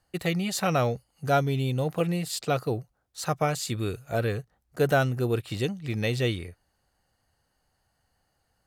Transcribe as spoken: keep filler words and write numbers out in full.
फालिथायनि सानाव, गामिनि न'फोरनि सिथ्लाखौ साफा सिबो आरो गोदान गोबोरखिजों लिरनाय जायो।